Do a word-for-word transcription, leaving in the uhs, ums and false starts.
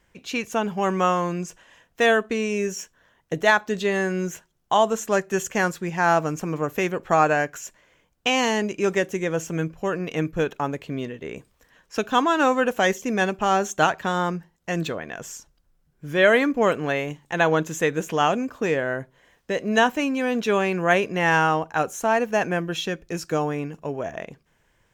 Sheets on hormones, therapies, adaptogens, all the select discounts we have on some of our favorite products, and you'll get to give us some important input on the community. So come on over to feisty menopause dot com and join us. Very importantly, and I want to say this loud and clear, that nothing you're enjoying right now outside of that membership is going away.